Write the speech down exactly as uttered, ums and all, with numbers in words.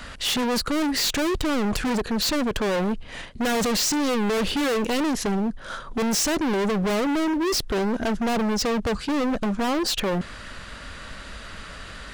She was going straight on through the conservatory, neither seeing nor hearing anything, when suddenly the well-known whispering of Mademoiselle Bourienne aroused her.